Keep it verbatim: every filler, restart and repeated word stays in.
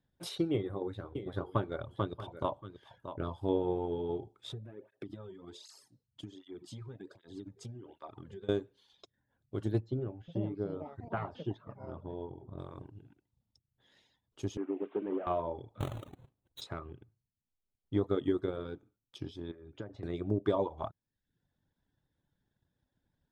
七年以后，我想我想换个换个跑道，换个跑道。然后现在比较有就是有机会的可能是这个金融吧。我觉得我觉得金融是一个很大的市场。然后嗯，就是如果真的要呃想有个有个就是赚钱的一个目标的话。